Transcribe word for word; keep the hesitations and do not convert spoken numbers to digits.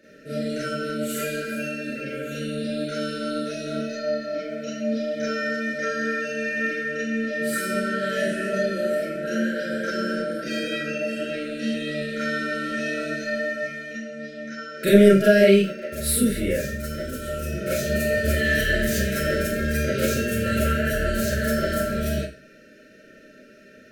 Комментарий суфия.